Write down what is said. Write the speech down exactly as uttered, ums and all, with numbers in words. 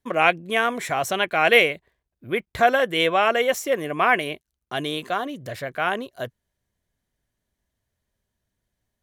राज्ञां शासनकाले विट्ठळदेवालयस्य निर्माणे अनेकानि दशकानि अ